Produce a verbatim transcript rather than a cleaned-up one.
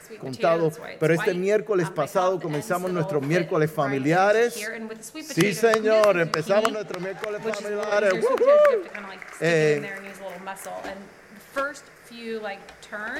contado, pero este miércoles pasado comenzamos nuestros miércoles familiares. Sí, señor, empezamos nuestros miércoles familiares. Eh,